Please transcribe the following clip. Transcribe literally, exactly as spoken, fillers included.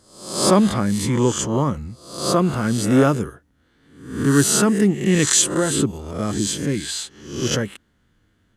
Sometimes he looks one, sometimes the other. There is something inexpressible about his face, which I